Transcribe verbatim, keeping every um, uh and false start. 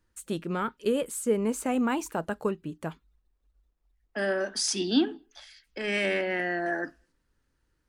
stigma e se ne sei mai stata colpita. Uh, sì, eh,